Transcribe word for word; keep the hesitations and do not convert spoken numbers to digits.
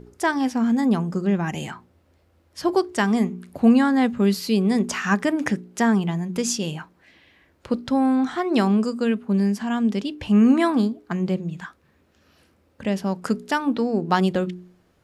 소극장에서 하는 연극을 말해요. 소극장은 공연을 볼 수 있는 작은 극장이라는 뜻이에요. 보통 한 연극을 보는 사람들이 백 명이 안 됩니다. 그래서 극장도 많이 넓,